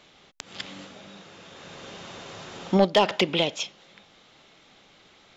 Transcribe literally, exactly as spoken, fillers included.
Мудак ты, блядь.